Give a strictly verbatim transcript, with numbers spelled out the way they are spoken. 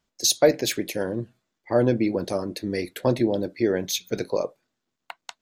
Despite this return, Parnaby went on to make twenty-one appearance for the club.